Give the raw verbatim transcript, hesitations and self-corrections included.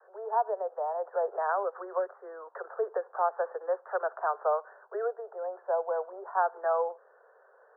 We have an advantage right now. If we were to complete this process in this term of council, we would be doing so where we have no